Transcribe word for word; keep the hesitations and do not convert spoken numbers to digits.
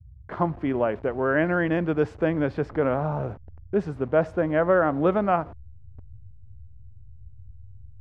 comfy life, that we're entering into this thing that's just going to, oh, this is the best thing ever. I'm living the